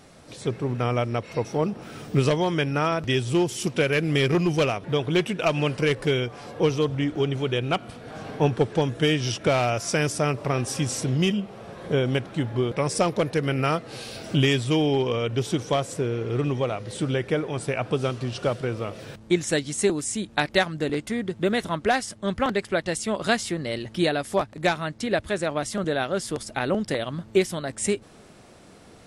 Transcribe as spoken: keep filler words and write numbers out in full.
qui se trouve dans la nappe profonde. Nous avons maintenant des eaux souterraines mais renouvelables. Donc l'étude a montré qu'aujourd'hui au niveau des nappes, on peut pomper jusqu'à cinq cent trente-six mille mètres cubes, sans compter maintenant les eaux de surface renouvelables sur lesquelles on s'est appesanti jusqu'à présent. Il s'agissait aussi, à terme de l'étude, de mettre en place un plan d'exploitation rationnel qui à la fois garantit la préservation de la ressource à long terme et son accès